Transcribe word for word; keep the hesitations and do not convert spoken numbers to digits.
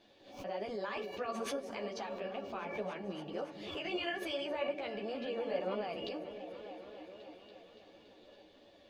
അതായത് life processes എന്ന ചാപ്റ്ററിന്റെ part one video. ഇത് ഇങ്ങനൊരു സീരീസ് ആയിട്ട് കണ്ടിന്യൂ ചെയ്ത് വരുന്നതായിരിക്കും.